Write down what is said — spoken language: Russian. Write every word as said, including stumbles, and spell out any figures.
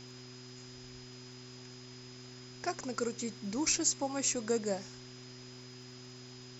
как накрутить души с помощью гг